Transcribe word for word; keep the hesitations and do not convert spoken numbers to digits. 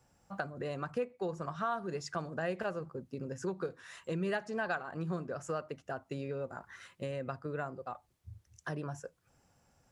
ったので、まあ、結構そのハーフでしかも大家族っていうのですごく目立ちながら日本では育ってきたっていうような、えー、バックグラウンドがあります。